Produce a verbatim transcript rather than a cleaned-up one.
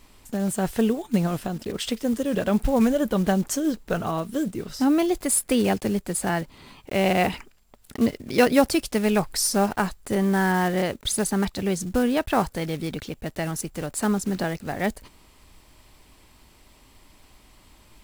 när en så här förlovning har offentliggjorts. Tyckte inte du det? De påminner lite om den typen av videos. Ja, men lite stelt och lite så här... Eh, jag, jag tyckte väl också att när prinsessan Märtha Louise börjar prata i det videoklippet där hon sitter då tillsammans med Derek Verrett,